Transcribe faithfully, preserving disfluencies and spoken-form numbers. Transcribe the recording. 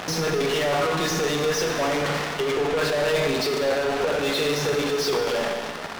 इसमें देखिए आप लोग किस तरीके से पॉइंट एक ऊपर जा रहा है, नीचे जा रहा है, ऊपर नीचे इस तरीके से हो रहा है।